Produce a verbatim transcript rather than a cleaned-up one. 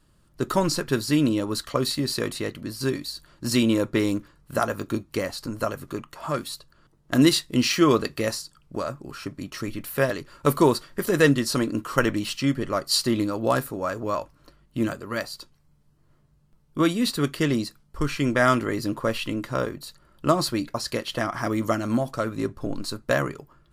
The concept of Xenia was closely associated with Zeus, Xenia being that of a good guest and that of a good host, and this ensured that guests were or should be treated fairly. Of course, if they then did something incredibly stupid like stealing a wife away, well, you know the rest. We're used to Achilles pushing boundaries and questioning codes. Last week I sketched out how he ran amok over the importance of burial.